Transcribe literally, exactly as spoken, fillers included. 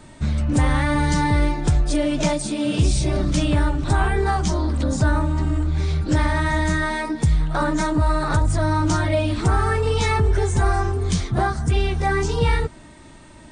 Ben cöyde işim diyem parla bulduzam. Ben anama atama reyhaniyem kızam. Bak bir daniyem